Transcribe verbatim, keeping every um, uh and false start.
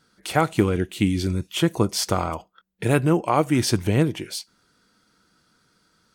calculator keys in the chiclet style. It had no obvious advantages.